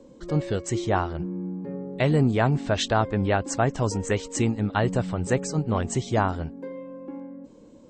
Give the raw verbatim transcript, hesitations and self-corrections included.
achtundvierzig Jahren. Ellen Young verstarb im Jahr zweitausendsechzehn im Alter von sechsundneunzig Jahren.